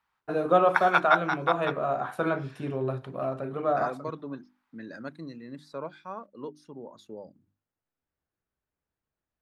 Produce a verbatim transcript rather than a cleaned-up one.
لو جرّب فعلًا اتعلّم الموضوع هيبقى أحسن لك بكتير والله، تبقى تجربة آآ أحسن. برضه من من الأماكن اللي نِفْسي أروحها الأقصر وأسوان.